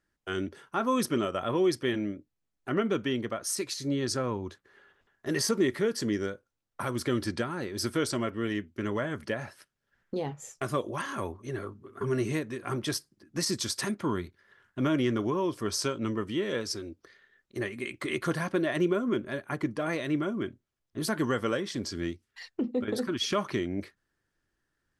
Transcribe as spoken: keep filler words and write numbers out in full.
And I've always been like that. I've always been, I remember being about sixteen years old, and it suddenly occurred to me that I was going to die. It was the first time I'd really been aware of death. Yes. I thought, wow, you know, I'm only here. I'm just, this is just temporary. I'm only in the world for a certain number of years. And, you know, it, it could happen at any moment. I could die at any moment. It was like a revelation to me. But it's kind of shocking